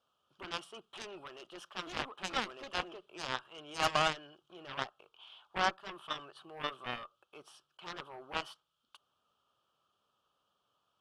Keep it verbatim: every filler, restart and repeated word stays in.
when I see penguin, it just comes out penguin. It doesn't, yeah, and yellow, and, you know, I, where I come from, it's more of a, it's kind of a west